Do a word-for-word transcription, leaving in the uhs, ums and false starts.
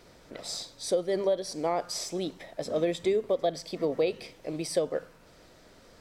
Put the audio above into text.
So then let us not sleep as others do, but let us keep awake and be sober.